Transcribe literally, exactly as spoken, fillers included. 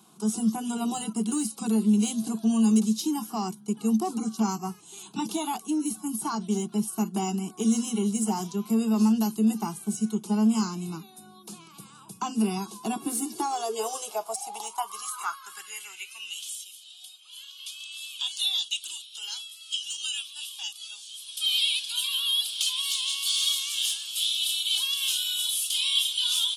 Sto sentendo l'amore per lui scorrermi dentro come una medicina forte che un po' bruciava, ma che era indispensabile per star bene e lenire il disagio che aveva mandato in metastasi tutta la mia anima. Andrea rappresentava la mia unica possibilità di riscatto per gli errori commessi. Andrea De Gruttola? Il numero imperfetto.